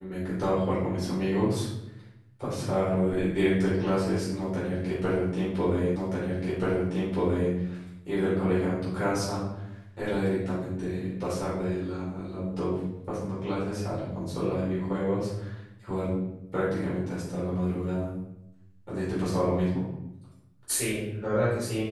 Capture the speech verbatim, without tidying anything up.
Me encantaba jugar con mis amigos, pasar de- directo de clases, no tener que perder tiempo de, no tener que perder tiempo de ir del colegio a tu casa. Era directamente pasar de la laptop pasando clases a la consola de videojuegos y jugar prácticamente hasta la madrugada. ¿A ti te pasaba lo mismo? Sí, la verdad que sí.